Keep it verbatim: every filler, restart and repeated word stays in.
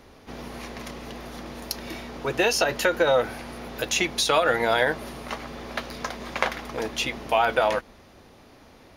With this, I took a, a cheap soldering iron, a cheap five dollar